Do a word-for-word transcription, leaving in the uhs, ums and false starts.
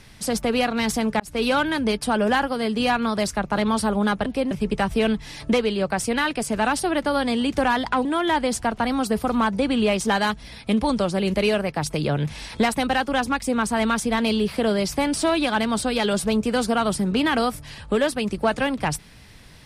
Este viernes en Castellón, de hecho a lo largo del día no descartaremos alguna precipitación débil y ocasional que se dará sobre todo en el litoral, aún no la descartaremos de forma débil y aislada en puntos del interior de Castellón. Las temperaturas máximas además irán en ligero descenso, llegaremos hoy a los veintidós grados en Vinaroz o los veinticuatro en Castellón.